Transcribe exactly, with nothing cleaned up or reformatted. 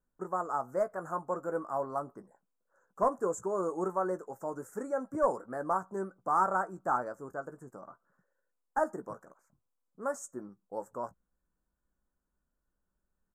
Úrval af vegan hamborgurum á landinu. Komdu og skoðu úrvalið og fáðu frían bjór með matnum bara í dag ef þú ert eldri en tuttugu ára. Eldri borgarar. Næstum of gott.